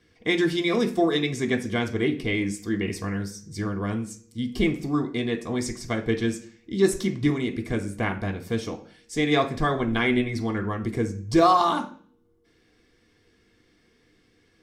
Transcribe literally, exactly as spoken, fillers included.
Andrew Heaney, only four innings against the Giants, but eight Ks, three base runners, zero runs. He came through in it, only sixty-five pitches. You just keep doing it because it's that beneficial. Sandy Alcantara went nine innings, one run because duh!